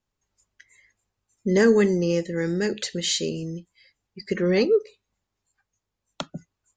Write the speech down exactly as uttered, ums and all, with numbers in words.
No one near the remote machine you could ring?